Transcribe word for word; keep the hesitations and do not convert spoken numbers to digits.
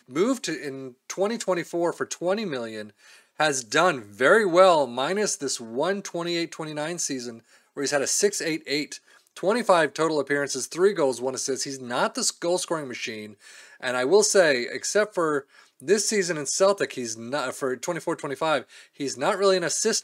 moved to in twenty twenty-four for twenty million dollars, has done very well, minus this one twenty-eight twenty-nine season where he's had a six eight eight, twenty-five total appearances, three goals, one assist. He's not this goal-scoring machine. And I will say, except for this season in Celtic, he's not, for twenty-four twenty-five, he's not really an assist